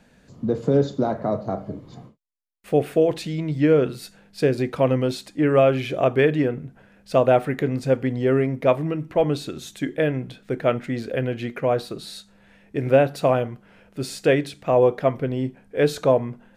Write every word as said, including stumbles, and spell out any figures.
The first blackout happened. For fourteen years, says economist Iraj Abedian, South Africans have been hearing government promises to end the country's energy crisis. In that time, the state power company Eskom